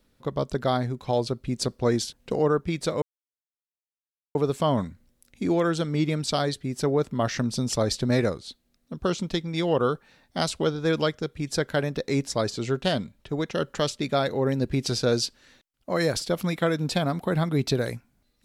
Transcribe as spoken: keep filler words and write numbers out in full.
about the guy who calls a pizza place to order pizza over the phone. He orders a medium-sized pizza with mushrooms and sliced tomatoes. The person taking the order asks whether they would like the pizza cut into eight slices or ten, to which our trusty guy ordering the pizza says, "Oh yes, definitely cut it in ten. I'm quite hungry today."